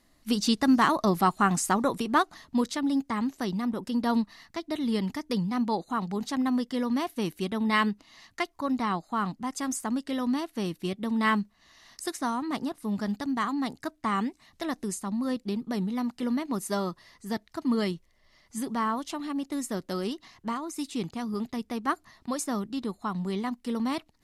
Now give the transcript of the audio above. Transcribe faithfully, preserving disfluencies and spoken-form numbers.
Vị trí tâm bão ở vào khoảng sáu độ Vĩ Bắc, một trăm lẻ tám phẩy năm độ Kinh Đông, cách đất liền các tỉnh Nam Bộ khoảng bốn trăm năm mươi ki lô mét về phía Đông Nam, cách Côn Đảo khoảng ba trăm sáu mươi ki lô mét về phía Đông Nam. Sức gió mạnh nhất vùng gần tâm bão mạnh cấp tám, tức là từ sáu mươi đến bảy mươi lăm ki lô mét một giờ, giật cấp mười. Dự báo trong hai mươi tư giờ tới, bão di chuyển theo hướng Tây Tây Bắc, mỗi giờ đi được khoảng mười lăm ki lô mét.